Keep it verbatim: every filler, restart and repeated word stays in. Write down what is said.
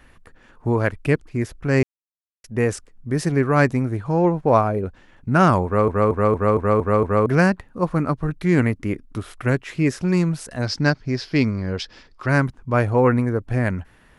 who had kept his place at his desk, busily writing the whole while, now row row row row row row row, glad of an opportunity to stretch his limbs and snap his fingers, cramped by holding the pen.